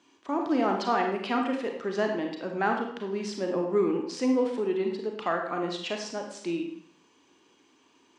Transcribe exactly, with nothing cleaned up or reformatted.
Promptly on time, the counterfeit presentment of mounted policeman O'Roon single-footed into the park on his chestnut steed.